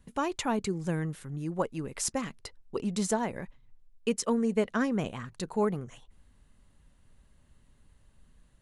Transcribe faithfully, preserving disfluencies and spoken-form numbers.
If I try to learn from you what you expect, what you desire, it's only that I may act accordingly.